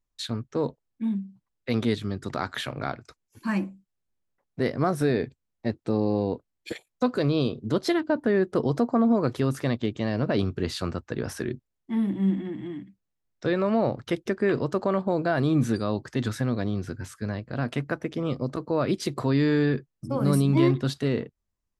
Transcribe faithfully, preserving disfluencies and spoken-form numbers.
ションと、うん、エンゲージメントとアクションがあると。はい。で、まず、えっと、特にどちらかというと男の方が気をつけなきゃいけないのがインプレッションだったりはする。うんうんうんうん。というのも結局男の方が人数が多くて女性の方が人数が少ないから結果的に男は一固有の人間として